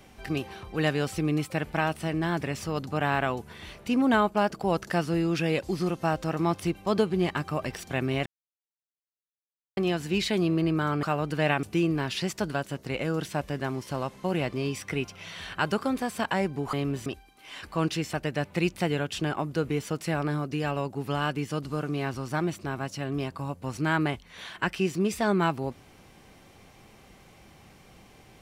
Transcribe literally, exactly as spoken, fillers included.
Uľavil si minister práce na adresu odborárov. Tí mu na oplátku odkazujú, že je uzurpátor moci podobne ako ex-premiér. O zvýšení minimálneho odvera mzdy na šesťstodvadsaťtri eur sa teda muselo poriadne iskriť. A dokonca sa aj buchne mzdy. Končí sa teda tridsaťročné obdobie sociálneho dialógu vlády s odbormi a so zamestnávateľmi, ako ho poznáme. Aký zmysel má vôbec